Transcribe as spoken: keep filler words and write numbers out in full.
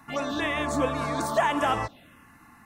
will live, will you stand up?